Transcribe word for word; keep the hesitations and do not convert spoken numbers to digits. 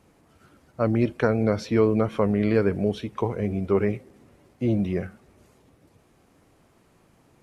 Amir Khan nació de una familia de músicos en Indore, India.